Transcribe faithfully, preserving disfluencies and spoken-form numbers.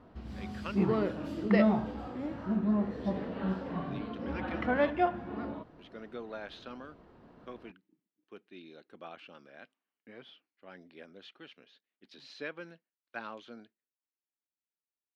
이거 네. 잘했죠? It's going to go last summer. COVID put the uh, kibosh on that. Yes. Trying again this Christmas. It's a seven thousand